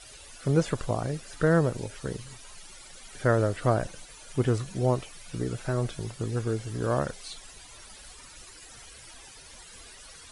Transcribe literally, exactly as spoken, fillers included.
From this reply, experiment will free, if e'er thou try it, which is wont to be the fountain to the rivers of your arts.